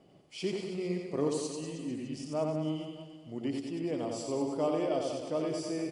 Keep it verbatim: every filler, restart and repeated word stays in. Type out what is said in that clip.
Všichni prostí i významní mu dychtivě naslouchali a říkali si,